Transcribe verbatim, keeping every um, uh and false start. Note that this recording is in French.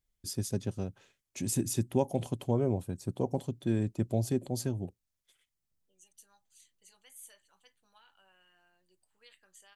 C'est, c'est-à-dire, euh, tu- c'est c'est toi contre toi-même, en fait. C'est toi contre tes, tes pensées et ton cerveau. Exactement. Parce qu'en fait, ça- en fait, pour moi, euh, de courir comme ça,